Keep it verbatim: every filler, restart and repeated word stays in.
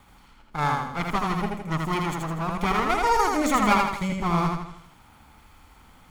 Uh, I finally put the flavors together. Like, oh, these are not people.